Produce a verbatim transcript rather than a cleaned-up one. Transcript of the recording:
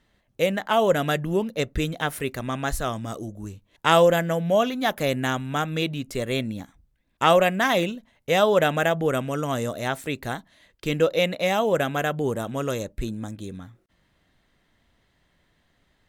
En aora maduong' e piny Afrika ma masawa ma ugwe. Aorano mol nyaka e nam ma Mediterania. Aora Nile e aora marabora moloyo e Afrika kendo en e aora marabora moloyo e piny mangima.